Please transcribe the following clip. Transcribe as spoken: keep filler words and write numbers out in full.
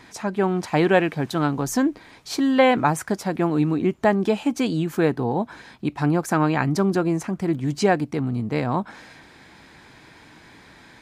착용 자율화를 결정한 것은 실내 마스크 착용 의무 일 단계 해제 이후에도 이 방역 상황이 안정적인 상태를 유지하기 때문인데요.